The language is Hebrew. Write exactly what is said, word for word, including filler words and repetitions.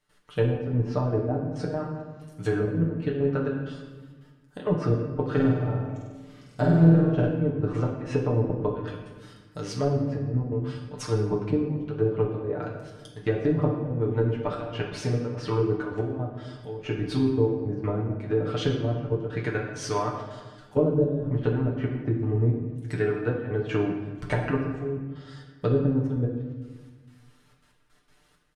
כשהיינו רוצים לנסוע ליעד מסוים ולא מכירים את הדרך, היינו פותחים את ה... אני יודע שאני החזקתי ספר מאוד ברכב. אז מה נמצאנו? עוצרים בודקים את הדרך לאותו יעד. מתייעצים חברים ובני משפחה שנוסעים את המסלול הזה קבוע, או שביצעו אותו מזמן כדי לחשב מה השעות הכי כדאי לנסוע. כל הדרך משתדלים להקשיב לתזמונים כדי לוודא שאין איזשהו פקק לא צפוי. בדרך הם יוצרים בית.